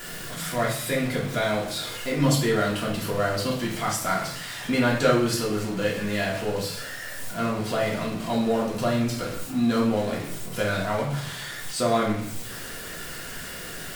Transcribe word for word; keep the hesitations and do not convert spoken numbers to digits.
Before I think about, it must be around twenty-four hours, must be past that. I mean, I dozed a little bit in the airport and on the plane, on, on one of the planes, but no more like within an hour. So I'm